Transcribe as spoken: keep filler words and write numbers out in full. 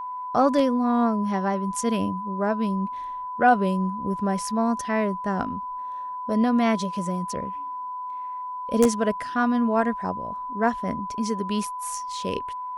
All day long have I been sitting, rubbing, rubbing with my small tired thumb, but no magic has answered. It is but a common water pebble, roughened into the beast's shape.